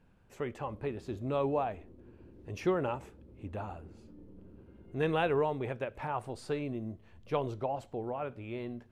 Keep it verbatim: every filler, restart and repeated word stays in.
Three times Peter says, no way. And sure enough, he does. And then later on, we have that powerful scene in John's Gospel right at the end